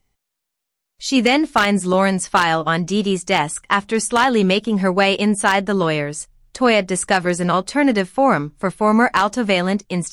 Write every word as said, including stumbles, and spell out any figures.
She then finds Lauren's file on Dee Dee's desk. After slyly making her way inside the lawyers, Toya discovers an alternative forum for former Altovalent instances.